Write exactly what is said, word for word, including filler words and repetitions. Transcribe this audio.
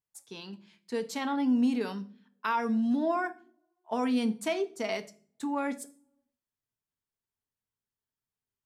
asking to a channeling medium are more orientated towards